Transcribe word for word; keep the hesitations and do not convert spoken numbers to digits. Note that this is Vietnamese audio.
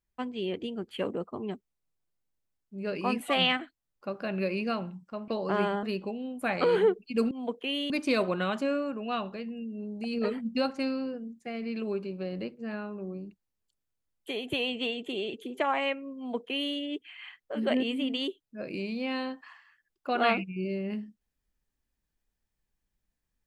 Con gì đi ngược chiều được không nhỉ? Gợi ý Con không? xe. Có cần gợi ý không? Không vội gì Ờ, thì cũng phải đi đúng một cái cái chiều của nó chứ, đúng không? Cái đi hướng trước chứ, xe đi lùi thì về đích sao lùi. chị chị chị chị chị cho em một cái gợi ý gì đi. Gợi ý nha. Con này Vâng.